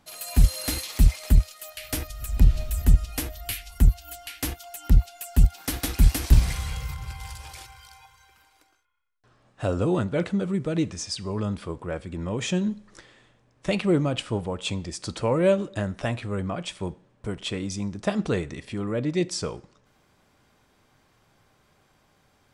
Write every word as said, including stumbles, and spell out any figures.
Hello and welcome everybody, this is Roland for Graphic in Motion. Thank you very much for watching this tutorial and thank you very much for purchasing the template if you already did so.